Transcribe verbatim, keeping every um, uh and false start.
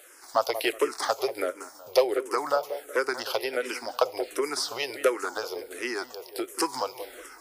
معناتها كي قلت حددنا دور الدولة، هذا اللي يخلينا نجم نقدموا بتونس وين الدولة لازم هي تضمن